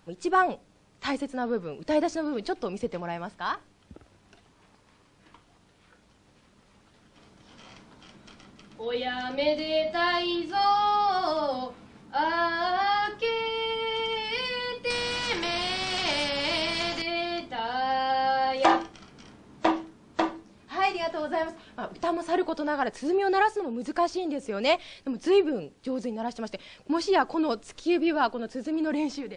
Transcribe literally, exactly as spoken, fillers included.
一番大切な部分、歌い出しの部分、ちょっと見せてもらえますか。おやめでたいぞ開けてめでたや。はい、ありがとうございます。まあ、歌もさることながら鼓を鳴らすのも難しいんですよね。でも随分上手に鳴らしてまして、もしやこの月指はこの鼓の練習で